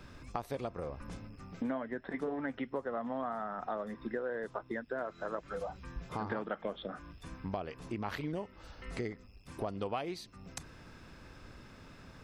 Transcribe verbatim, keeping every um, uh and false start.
hacer la prueba? No, yo estoy con un equipo que vamos a, a domicilio de pacientes a hacer la prueba, Ajá. entre otras cosas. Vale, imagino que cuando vais